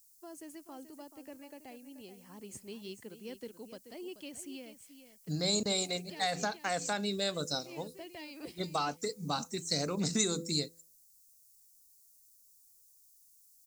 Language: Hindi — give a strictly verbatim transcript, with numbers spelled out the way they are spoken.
बस ऐसे फालतू बातें करने का टाइम ही नहीं है यार, इसने ये कर दिया, तेरे को पता है ये कैसी है, नहीं नहीं नहीं नहीं, ऐसा ऐसा नहीं, मैं बता रहा हूँ, टाइम ये बातें बातें शहरों में भी होती है।